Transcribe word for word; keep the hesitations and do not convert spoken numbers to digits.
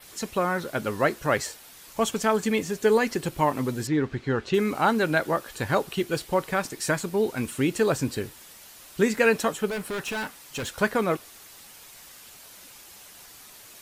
suppliers at the right price. Hospitality Mates is delighted to partner with the Zero Procure team and their network to help keep this podcast accessible and free to listen to. Please get in touch with them for a chat. Just click on their